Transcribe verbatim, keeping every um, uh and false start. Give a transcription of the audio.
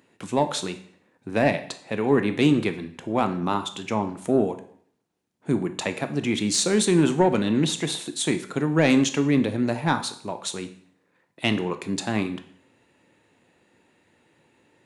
of Locksley, that had already been given to one Master John Ford, who would take up the duties so soon as Robin and Mistress Fitzooth could arrange to render him the house at Locksley, and all it contained.